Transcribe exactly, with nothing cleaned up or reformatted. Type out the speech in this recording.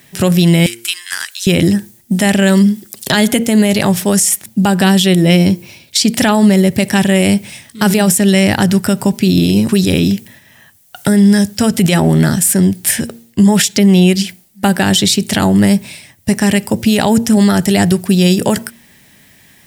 provine din el. Dar alte temeri au fost bagajele și traumele pe care aveau să le aducă copiii cu ei. În totdeauna sunt moșteniri, bagaje și traume pe care copiii automat le aduc cu ei, ori